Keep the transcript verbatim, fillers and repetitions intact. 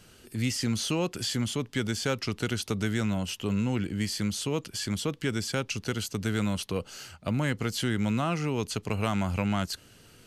вісімсот сімсот п'ятдесят чотириста дев'яносто, нуль вісімсот сімсот п'ятдесят чотириста дев'яносто. А ми працюємо наживо, це програма «Громадська».